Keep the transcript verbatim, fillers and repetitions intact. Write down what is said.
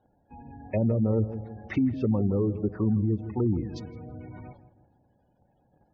and on earth peace among those with whom he is pleased.